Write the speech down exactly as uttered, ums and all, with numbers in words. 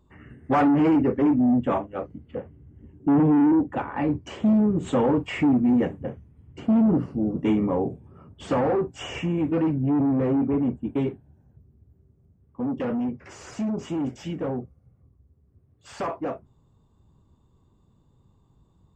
วันนี้จะ俾五臟有秩序，了解天所處俾人嘅天父地母所賜嗰啲原理俾你自己，咁就你先至知道吸入